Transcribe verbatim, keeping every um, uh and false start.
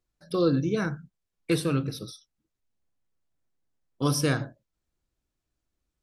todo el día, eso es lo que sos. O sea,